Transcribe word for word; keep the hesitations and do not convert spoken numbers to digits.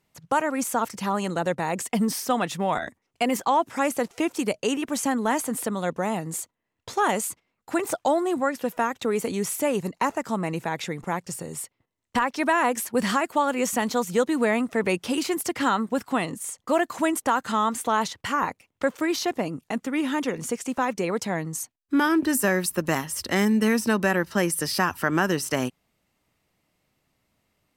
buttery soft Italian leather bags, and so much more. And is all priced at fifty to eighty percent less than similar brands. Plus, Quince only works with factories that use safe and ethical manufacturing practices. Pack your bags with high-quality essentials you'll be wearing for vacations to come with Quince. Go to quince.com slash pack for free shipping and three sixty-five day returns. Mom deserves the best, and there's no better place to shop for Mother's Day